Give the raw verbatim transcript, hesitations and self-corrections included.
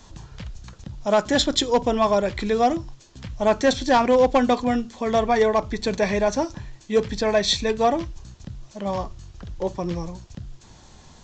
र त्यसपछि ओपनमा गएर क्लिक गरौँ र त्यसपछि हाम्रो ओपन डकुमेन्ट फोल्डरमा एउटा पिक्चर देखाइरहेछ यो पिक्चरलाई सिलेक्ट गरौँ र ओपन गरौँ